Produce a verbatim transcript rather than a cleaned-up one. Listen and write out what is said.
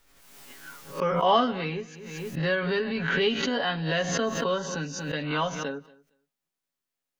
For always there will be greater and lesser persons than yourself.